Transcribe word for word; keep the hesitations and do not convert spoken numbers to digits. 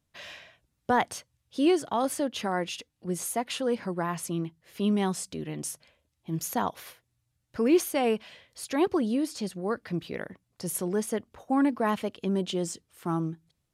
But he is also charged with sexually harassing female students himself. Police say Strample used his work computer to solicit pornographic images from